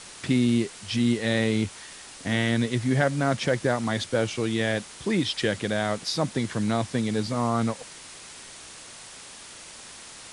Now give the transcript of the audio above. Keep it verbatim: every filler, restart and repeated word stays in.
P G A. And if you have not checked out my special yet, please check it out. Something from Nothing. It is on